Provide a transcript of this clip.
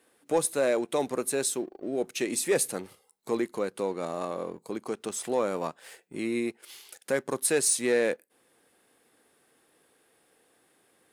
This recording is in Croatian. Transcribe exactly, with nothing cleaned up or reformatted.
postaje u tom procesu uopće i svjestan koliko je toga, koliko je to slojeva i taj proces je